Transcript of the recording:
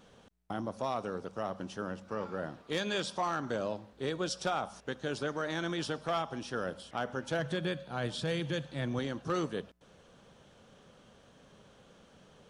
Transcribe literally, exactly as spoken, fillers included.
I'm a father of the crop insurance program. In this farm bill, it was tough because there were enemies of crop insurance. I protected it, I saved it, and we improved it.